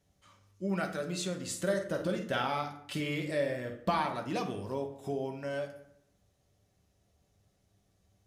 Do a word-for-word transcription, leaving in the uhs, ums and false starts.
Una trasmissione di stretta attualità che eh, parla di lavoro con